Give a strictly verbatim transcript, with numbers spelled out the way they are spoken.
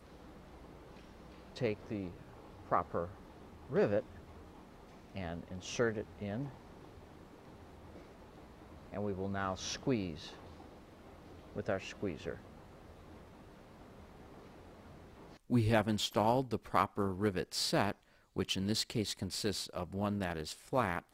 take the proper rivet and insert it in, and we will now squeeze with our squeezer. We have installed the proper rivet set, which in this case consists of one that is flat